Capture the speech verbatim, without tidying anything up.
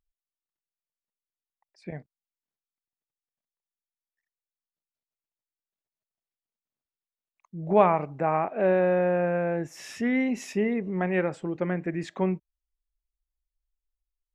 Sì. Guarda, eh, sì, sì, in maniera assolutamente discontinua.